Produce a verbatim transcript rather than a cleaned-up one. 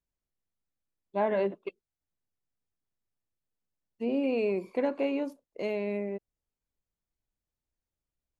Claro, es que sí, creo que ellos, eh,